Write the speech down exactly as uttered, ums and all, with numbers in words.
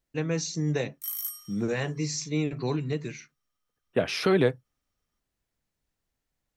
ilerlemesinde mühendisliğin rolü nedir? Ya şöyle,